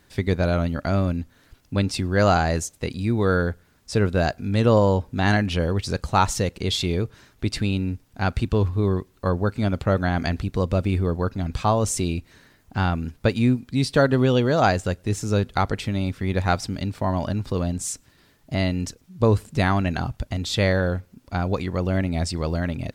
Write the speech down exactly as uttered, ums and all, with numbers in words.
figure that out on your own once you realized that you were sort of that middle manager, which is a classic issue between uh, people who are, are working on the program and people above you who are working on policy. Um, but you, you started to really realize like this is an opportunity for you to have some informal influence and both down and up and share uh, what you were learning as you were learning it.